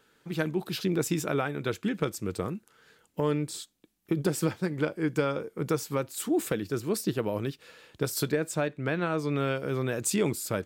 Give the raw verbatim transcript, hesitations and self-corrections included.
habe ich ein Buch geschrieben, das hieß Allein unter Spielplatzmüttern. Und das war dann da, das war zufällig, das wusste ich aber auch nicht, dass zu der Zeit Männer so eine, so eine Erziehungszeit